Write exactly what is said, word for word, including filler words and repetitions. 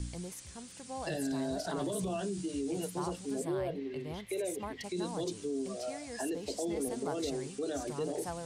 In this comfortable and stylish Odyssey, its thoughtful design, advanced smart technology, interior spaciousness and luxury, strong acceleration,